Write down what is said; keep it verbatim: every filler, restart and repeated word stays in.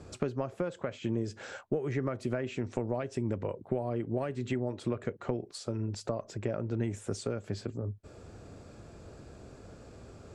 I suppose my first question is, what was your motivation for writing the book? Why why did you want to look at cults and start to get underneath the surface of them?